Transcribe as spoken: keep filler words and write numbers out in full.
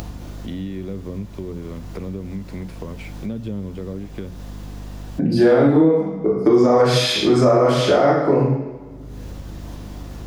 e levando torre, velho. Trando é muito, muito forte. E na jungle, jogava de quê? Jungle, usava, usava Shaco